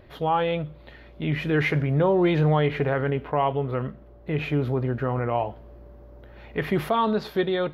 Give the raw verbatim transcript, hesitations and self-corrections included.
flying, you should, there should be no reason why you should have any problems or issues with your drone at all. If you found this video